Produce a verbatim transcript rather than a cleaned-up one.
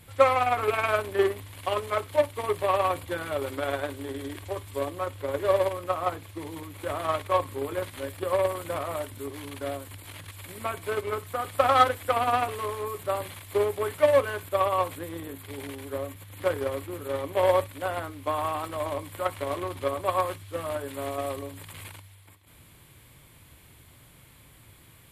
Kár lenni, annak pokolba kell menni, ott vannak a jó nagy kutyák, abból lesznek jó nagy dudák. Megdöglött a tárkálódám, kobolygó lett az én uram, de az uramot nem bánom, csak a ludamat sajnálom.